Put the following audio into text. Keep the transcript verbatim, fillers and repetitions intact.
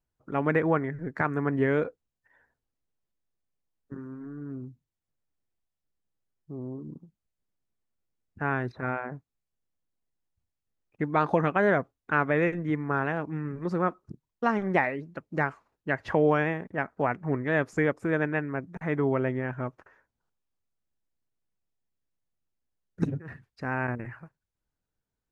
เราไม่ได้อ้วนไงคือกล้ามเนื้อมันเยอะอืมอืมใช่ใช่คือบางคนเขาก็จะแบบอ่าไปเล่นยิมมาแล้วอืมรู้สึกว่าร่างใหญ่แบบอยากอยากโชว์นะอยากอวดหุ่นก็แบบซื้อแบบเสื้อแน่นๆมาให้ดูอะไรเงี้ยครับใช่ครับ